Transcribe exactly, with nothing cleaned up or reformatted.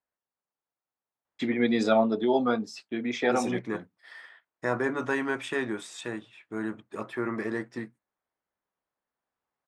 İşi bilmediğin zaman da diyor o mühendislik diyor bir işe yaramayacak diyor. Kesinlikle. Ya, benim de dayım hep şey diyor, şey, böyle, bir atıyorum bir elektrik